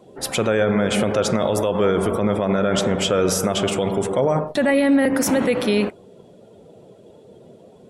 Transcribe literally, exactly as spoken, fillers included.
Sprzedajemy świąteczne ozdoby wykonywane ręcznie przez naszych członków koła. Sprzedajemy kosmetyki.